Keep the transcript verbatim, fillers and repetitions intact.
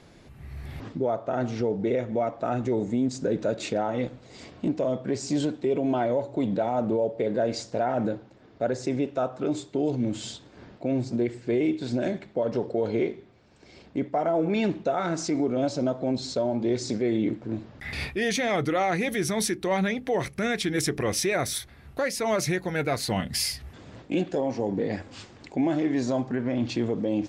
Boa tarde, Joubert. Boa tarde, ouvintes da Itatiaia. Então, é preciso ter um maior cuidado ao pegar a estrada para se evitar transtornos com os defeitos, né, que pode ocorrer, e para aumentar a segurança na condução desse veículo. E, Geandro, a revisão se torna importante nesse processo? Quais são as recomendações? Então, Joubert, com uma revisão preventiva bem